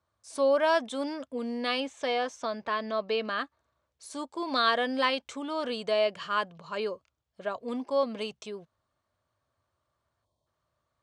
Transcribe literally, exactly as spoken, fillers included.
सोह्र जुन उन्नाइस सय सन्तानब्बेमा सुकुमारनलाई ठुलो हृदयाघात भयो र उनको मृत्यु